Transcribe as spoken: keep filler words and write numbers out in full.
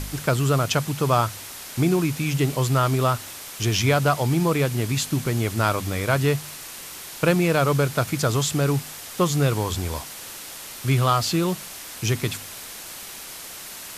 Prezidentka Zuzana Čaputová minulý týždeň oznámila, že žiada o mimoriadne vystúpenie v Národnej rade. Premiéra Roberta Fica zo Smeru to znervóznilo. Vyhlásil, že keď v